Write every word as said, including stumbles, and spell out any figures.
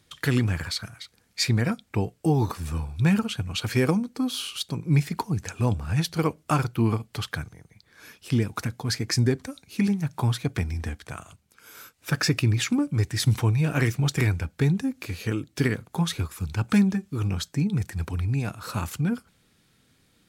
Καλημέρα σας. Σήμερα το όγδοο μέρος ενός αφιερώματος στον μυθικό Ιταλό μαέστρο Αρτούρο Τοσκανίνη, χίλια οκτακόσια εξήντα επτά με χίλια εννιακόσια πενήντα επτά. Θα ξεκινήσουμε με τη συμφωνία αριθμός τριάντα πέντε και χιλιά τριακόσια ογδόντα πέντε, γνωστή με την επωνυμία Χάφνερ,